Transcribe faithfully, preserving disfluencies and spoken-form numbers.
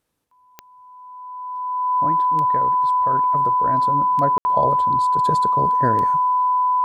Point Lookout is part of the Branson Micropolitan Statistical Area.